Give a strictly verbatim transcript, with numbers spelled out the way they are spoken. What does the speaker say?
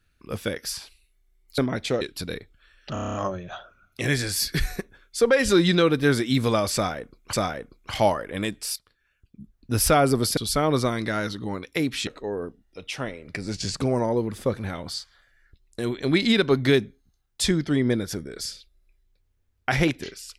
effects. It's in my chart today. Oh yeah. And it's just so basically, you know that there's an evil outside, side hard, and it's the size of a so sound design guys are going to ape shit or a train because it's just going all over the fucking house, and, and we eat up a good two three minutes of this. I hate this.